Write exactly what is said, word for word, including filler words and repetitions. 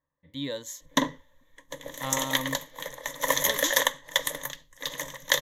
ideas. Um, which